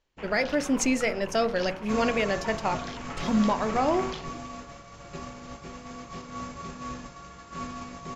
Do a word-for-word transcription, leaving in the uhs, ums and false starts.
The right person sees it and it's over. Like, if you want to be in a TED Talk tomorrow,